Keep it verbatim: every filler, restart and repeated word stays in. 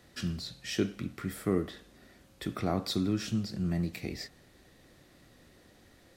should be preferred to cloud solutions in many cases.